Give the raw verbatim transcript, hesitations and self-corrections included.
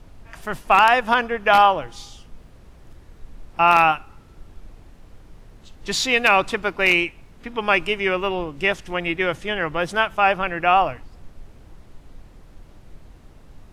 for five hundred dollars. Uh, just so you know, typically people might give you a little gift when you do a funeral, but it's not five hundred dollars.